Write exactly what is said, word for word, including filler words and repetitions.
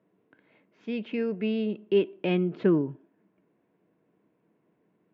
C Q B eight N two